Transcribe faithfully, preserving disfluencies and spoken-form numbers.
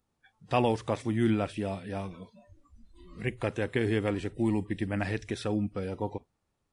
talouskasvu jylläs ja, ja rikkaiden ja köyhien välisen kuilun piti mennä hetkessä umpeen ja koko